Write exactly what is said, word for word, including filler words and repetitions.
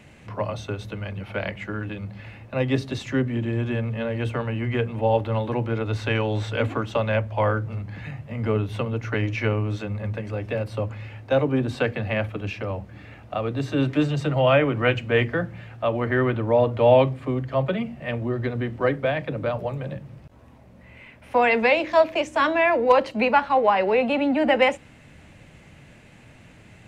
processed and manufactured and, and I guess distributed, and, and I guess, Irma, you get involved in a little bit of the sales efforts on that part and, and go to some of the trade shows and, and things like that. So that'll be the second half of the show. Uh, but this is Business in Hawaii with Reg Baker. Uh, we're here with the Raw Dog Food Company, and we're going to be right back in about one minute. For a very healthy summer, watch Viva Hawaii. We're giving you the best